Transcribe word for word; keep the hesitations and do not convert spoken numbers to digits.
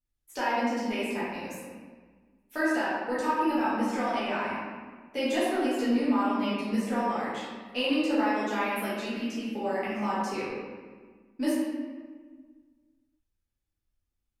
Let's dive into today's tech news. First up, we're talking about Mistral A I. They've just released a new model named Mistral Large, aiming to rival giants like G P T four and Claude two. Mistral